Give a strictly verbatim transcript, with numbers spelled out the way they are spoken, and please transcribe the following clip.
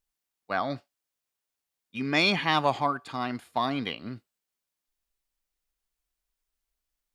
Well, you may have a hard time finding